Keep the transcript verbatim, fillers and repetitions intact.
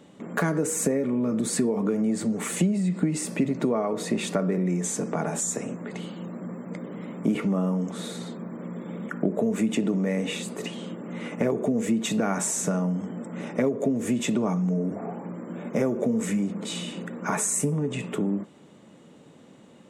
cada célula do seu organismo físico e espiritual se estabeleça para sempre. Irmãos, o convite do Mestre é o convite da ação, é o convite do amor, é o convite, acima de tudo,